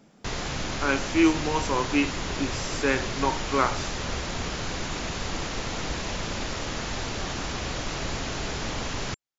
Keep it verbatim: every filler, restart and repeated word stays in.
I feel most of it is sand, not glass.